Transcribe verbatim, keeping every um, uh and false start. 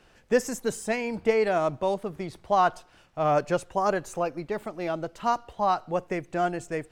This is the same data on both of these plots, uh, just plotted slightly differently. On the top plot, what they've done is they've